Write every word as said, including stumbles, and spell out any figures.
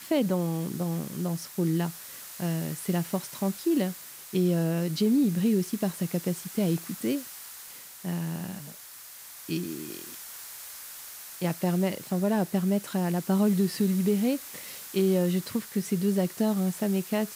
fait dans, dans, dans ce rôle-là. Euh, c'est la force tranquille. Et euh, Jamie, il brille aussi par sa capacité à écouter euh, et, et à, permet, enfin, voilà, à permettre à la parole de se libérer. Et euh, je trouve que ces deux acteurs, hein, Sam et Kat,